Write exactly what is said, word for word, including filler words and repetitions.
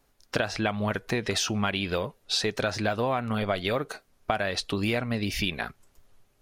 Tras la muerte de su marido, se trasladó a Nueva York para estudiar medicina.